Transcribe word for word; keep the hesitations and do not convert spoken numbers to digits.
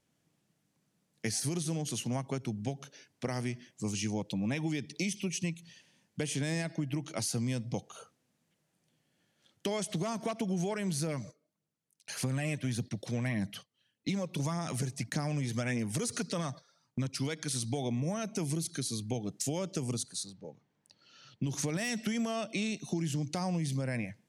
е свързано с това, което Бог прави в живота му. Неговият източник беше не някой друг, а самият Бог. Тоест, тогава, когато говорим за хвалението и за поклонението, има това вертикално измерение. Връзката на, на човека с Бога, моята връзка с Бога, твоята връзка с Бога. Но хвалението има и хоризонтално измерение.